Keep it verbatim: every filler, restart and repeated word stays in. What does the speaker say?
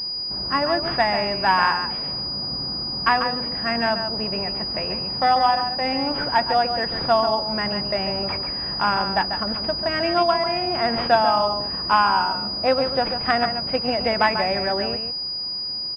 I would say that I was just kind of leaving it to fate for a lot of things. I feel like there's so many things um, that comes to planning a wedding, and so um, it was just kind of taking it day by day, really.